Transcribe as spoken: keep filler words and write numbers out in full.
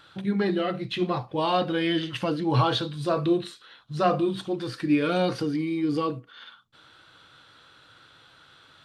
pouquinho melhor, que tinha uma quadra, e a gente fazia o racha dos adultos, dos adultos contra as crianças, e os,